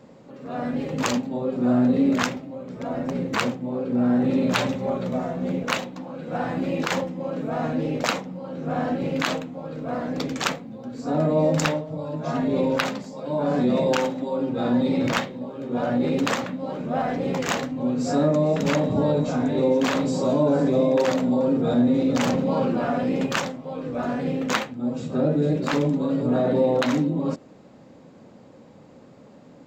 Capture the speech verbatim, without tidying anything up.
مکتب تو مهربانی